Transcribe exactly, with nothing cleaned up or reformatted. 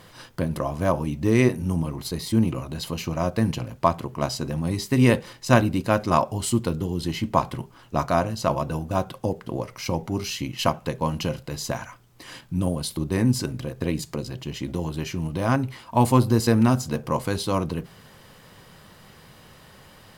Pentru a avea o idee, numărul sesiunilor desfășurate în cele patru clase de măestrie s-a ridicat la o sută douăzeci și patru, la care s-au adăugat opt workshop-uri și șapte concerte seara. nouă studenți între treisprezece și douăzeci și unu de ani au fost desemnați de profesori drept